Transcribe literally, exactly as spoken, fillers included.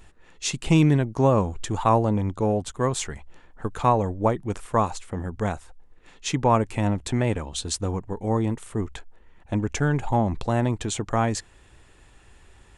She came in a glow to Howland and Gold's grocery, her collar white with frost from her breath. She bought a can of tomatoes as though it were Orient fruit, and returned home planning to surprise